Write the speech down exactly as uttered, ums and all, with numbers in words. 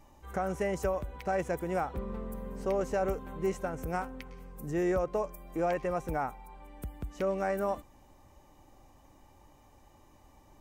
感染症対策にはソーシャルディスタンスが重要と言われていますが、障害の